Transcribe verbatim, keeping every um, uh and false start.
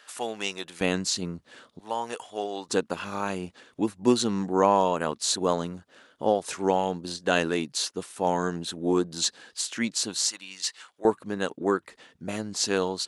foaming, advancing, long it holds at the high, with bosom broad outswelling, all throbs, dilates the farms, woods, streets of cities, workmen at work, man sails,